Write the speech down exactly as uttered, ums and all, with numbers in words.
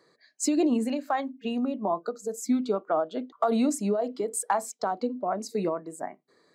So you can easily find pre-made mockups that suit your project or use U I kits as starting points for your design.